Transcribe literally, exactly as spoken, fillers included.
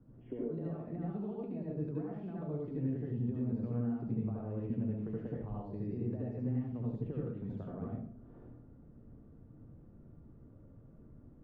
Sure. Now, now, as I'm looking at this, the rationale by which the administration is doing this in order not to be in violation of any free trade policies is that it's a national security concern, right?